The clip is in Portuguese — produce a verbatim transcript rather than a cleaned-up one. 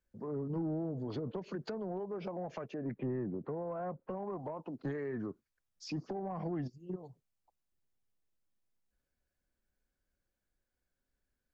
no ovo. Se eu estou fritando um ovo, eu jogo uma fatia de queijo. Então é pão, eu boto queijo. Se for um arrozinho...